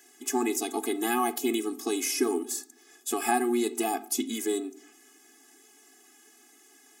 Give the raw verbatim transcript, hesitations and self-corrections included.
twenty, it's like, okay, now I can't even play shows. So how do we adapt to even